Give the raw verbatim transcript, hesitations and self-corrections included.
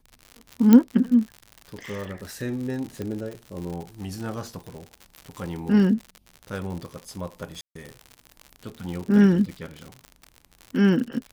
うんうんとか、なんか洗面洗面台、あの水流すところとかにもうん食べ物とか詰まったりしてちょっと匂ったりするうん時あるじゃん。うん